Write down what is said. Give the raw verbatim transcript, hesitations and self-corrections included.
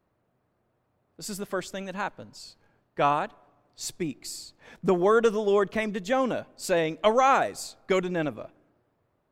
This is the first thing that happens. God speaks. The word of the Lord came to Jonah, saying, "Arise, go to Nineveh."